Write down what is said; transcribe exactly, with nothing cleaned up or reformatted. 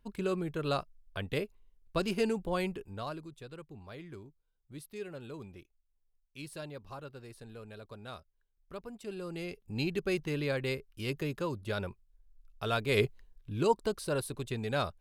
కిలోమీటర్ల అంటే పదిహేను పాయింట్ నాలుగు చదరపు మైళ్లు విస్తీర్ణంలో ఉంది, ఈశాన్య భారతదేశంలో నెలకొన్న ప్రపంచంలోనే నీటిపై తేలియాడే ఏకైక ఉద్యానం, అలాగే లోక్తక్ సరస్సుకు చెందిన